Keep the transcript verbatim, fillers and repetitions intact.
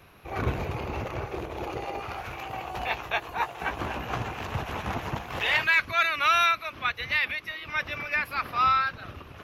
Tem não é couro não, compadre. Ele é vítima de mulher safada.